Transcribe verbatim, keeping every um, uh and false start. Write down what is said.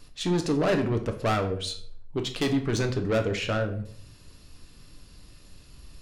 She was delighted with the flowers, which Katy presented rather shyly.